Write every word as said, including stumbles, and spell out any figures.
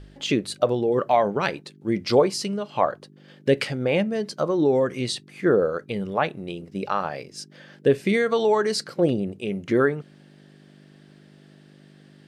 statutes of the Lord are right, rejoicing the heart. The commandment of the Lord is pure, enlightening the eyes. The fear of the Lord is clean, enduring.